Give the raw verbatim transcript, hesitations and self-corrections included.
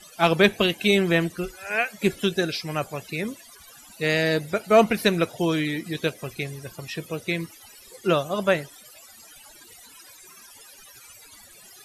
הרבה פרקים והם קיפצו את זה לשמונה פרקים. בוואן פיס הם לקחו יותר פרקים, זה חמישים פרקים, לא, ארבעים.